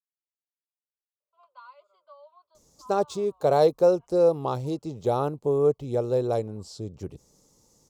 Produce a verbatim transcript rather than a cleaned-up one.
سنہچھِ کریکل تہٕ ماہیتہِ جان پٲٹھۍ یلہٕ لاینن سۭتۍ جُڑِتھ ۔